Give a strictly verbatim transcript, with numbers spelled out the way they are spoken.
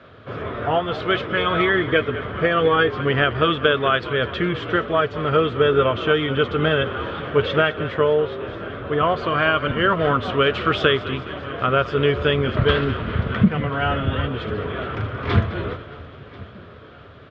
On the switch panel here, you've got the panel lights, and we have hose bed lights. We have two strip lights in the hose bed that I'll show you in just a minute, which that controls. We also have an air horn switch for safety. Uh, that's a new thing that's been coming around in the industry.